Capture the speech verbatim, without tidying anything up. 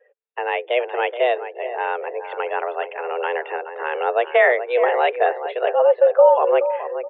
And I gave it to my kid. Um, I think my daughter was like, I don't know, nine or ten at the time. And I was like, here, you might like this. And she's like, oh, this is cool. I'm like,